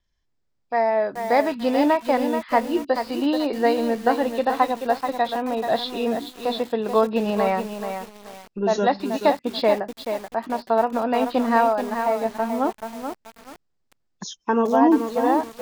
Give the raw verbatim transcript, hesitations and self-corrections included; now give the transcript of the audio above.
فباب الجنينة كان حديد، بس ليه زي من الظهر كده حاجة بلاستيك عشان ما يبقاش ايه كاشف اللي جوه الجنينة يعني. بالظبط. فالبلاستيك دي كانت بتشالة، فاحنا استغربنا قلنا يمكن هوا ولا حاجة، فاهمة؟ سبحان الله. وبعد كده